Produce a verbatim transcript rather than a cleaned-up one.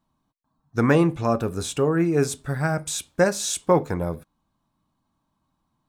The main plot of the story is perhaps best spoken of